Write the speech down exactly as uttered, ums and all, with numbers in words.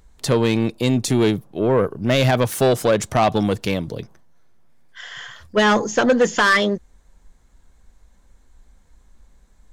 tiptoeing into a, or may have a full-fledged problem with gambling? Well, some of the signs